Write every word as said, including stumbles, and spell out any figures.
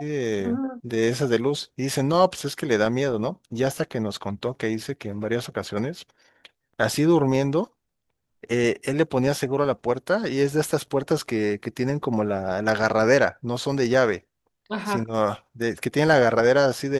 de, Ujú. de esas de luz. Y dice, no, pues es que le da miedo, ¿no? Y hasta que nos contó que dice que en varias ocasiones, así durmiendo, eh, él le ponía seguro a la puerta y es de estas puertas que, que tienen como la, la agarradera, no son de llave, Ajá. sino de, que tienen la agarradera así